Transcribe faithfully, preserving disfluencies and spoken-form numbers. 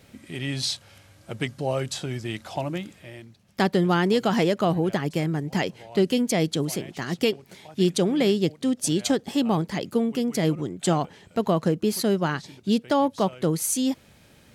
It is a big blow to the economy and達頓話呢一個係一個好大嘅問題，對經濟造成打擊。而總理亦都指出，希望提供經濟援助，不過佢必須話以多角度思